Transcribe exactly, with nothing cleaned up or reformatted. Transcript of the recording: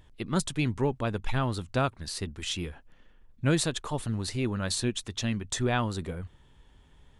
"It must have been brought by the powers of darkness," said Bashir. "No such coffin was here when I searched the chamber two hours ago."